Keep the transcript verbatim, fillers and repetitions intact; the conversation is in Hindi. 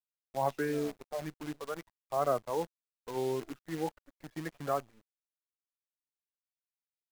वहाँ पे पता नहीं पूरी पता नहीं खा रहा था वो, और उसकी वो किसी ने खिंडा दी।